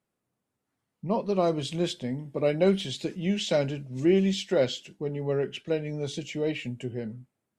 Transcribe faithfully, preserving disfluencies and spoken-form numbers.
Not that I was listening, but I noticed that you sounded really stressed when you were explaining the situation to him.